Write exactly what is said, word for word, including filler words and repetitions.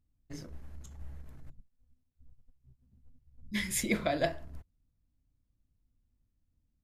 Eso. Sí, ojalá.